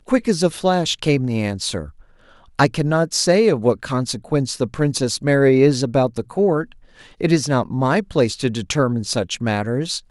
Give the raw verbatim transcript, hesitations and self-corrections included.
Quick as a flash came the answer. I cannot say of what consequence the Princess Mary is about the court. It is not my place to determine such matters.